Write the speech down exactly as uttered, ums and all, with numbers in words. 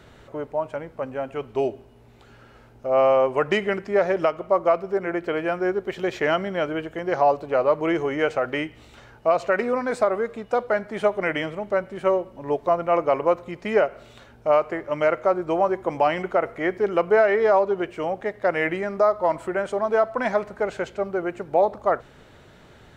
कोई पहुंचा नहीं, पंजां चों दो वड्डी गिणती है, लगभग अद्ध के नेड़े चले जाते। तो पिछले छे महीनों के कहते हालत ज़्यादा बुरी हुई है साडी। स्टडी उन्होंने सर्वे किया पैंती सौ कनेडियंस नूं, पैंती सौ लोगों के नाल गलबात की है तो अमेरिका के दोवां दे कंबाइंड करके तो लभ्या ये आ उहदे विचों कि कनेडियन का कॉन्फिडेंस उन्होंने अपने हैल्थ केयर सिस्टम के बहुत घट